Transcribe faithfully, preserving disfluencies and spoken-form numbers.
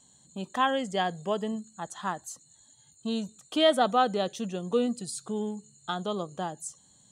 He carries their burden at heart. He cares about their children going to school and all of that.